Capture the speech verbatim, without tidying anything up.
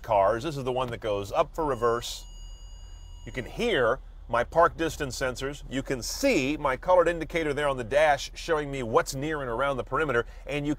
cars. This is the one that goes up for reverse. You can hear my park distance sensors. You can see my colored indicator there on the dash showing me what's near and around the perimeter, and you